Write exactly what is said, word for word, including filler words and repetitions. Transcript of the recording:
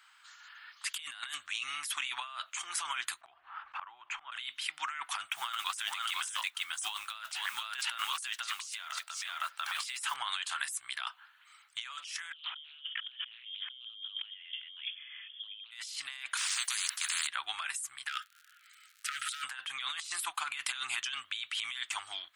특히 나는 윙 소리와 총성을 듣고 바로 총알이 피부를 관통하는 것을 느끼면서, 느끼면서 무언가 잘못됐다는 것을 즉시 알았다며, 알았다며 다시 상황을 전했습니다. 이어 출혈 신의 가부가 있기라고 말했습니다. 트럼프 전 대통령은 신속하게 대응해준 미 비밀 경호국과